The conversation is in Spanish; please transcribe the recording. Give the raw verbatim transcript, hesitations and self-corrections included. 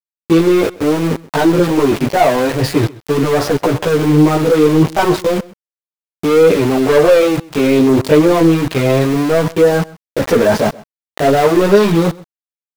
tiene un Android modificado, es decir, tú no vas a encontrar el mismo Android en un Samsung que en un Huawei, que en un Xiaomi, que en un Nokia, etcétera. O sea, cada uno de ellos